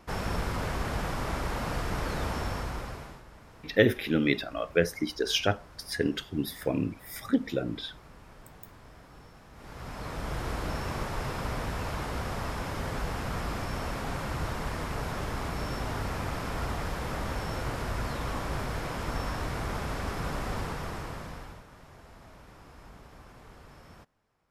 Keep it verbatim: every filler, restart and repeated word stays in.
elf Kilometer nordwestlich des Stadtzentrums von Frydland.